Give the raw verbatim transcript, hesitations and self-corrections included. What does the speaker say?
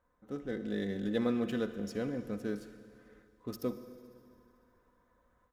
Entonces le, le- le llaman mucho la atención, entonces justo